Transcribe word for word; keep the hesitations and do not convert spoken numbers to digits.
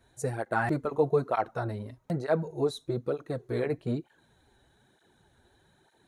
से हटाएं। पीपल को कोई काटता नहीं है। जब उस पीपल के पेड़ की